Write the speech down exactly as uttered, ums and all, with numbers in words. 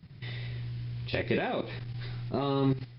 check it out. Um,